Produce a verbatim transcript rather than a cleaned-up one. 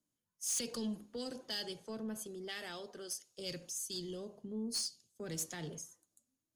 Se comporta de forma similar a otros "Herpsilochmus" forestales.